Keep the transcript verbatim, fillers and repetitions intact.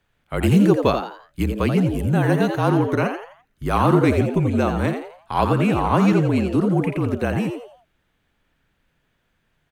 அடேங்கப்பா, என் பையன் என்ன அழகா கார் ஓட்டுறான். யாரோட ஹெல்ப்பும் இல்லாம அவனே ஆயிரம் மைல் தூரம் ஓட்டிட்டு வந்துட்டானே.